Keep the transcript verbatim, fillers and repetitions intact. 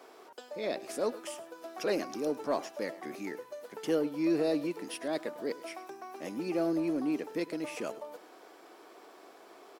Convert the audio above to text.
Howdy, folks. Clem, the old prospector here, to tell you how you can strike it rich, and you don't even need a pick and a shovel.